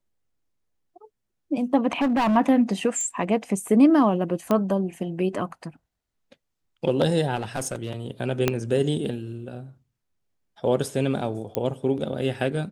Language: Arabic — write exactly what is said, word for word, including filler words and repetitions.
انت بتحب عامة تشوف حاجات في السينما ولا بتفضل في البيت اكتر؟ والله على حسب، يعني انا بالنسبه لي ال- حوار السينما او حوار خروج او اي حاجه